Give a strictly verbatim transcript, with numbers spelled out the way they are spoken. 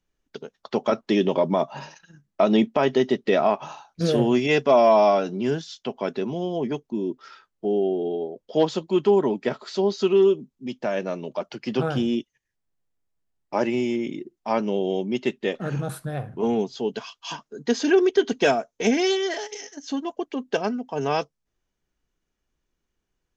とかっていうのが、まあ、あの、いっぱい出てて、あ、ええ、そういえば、ニュースとかでもよく、こう、高速道路を逆走するみたいなのが時々はい、あり、あの、見てて、ありますね。うん、そうで、は、で、それを見たときは、ええそんなことってあんのかなっ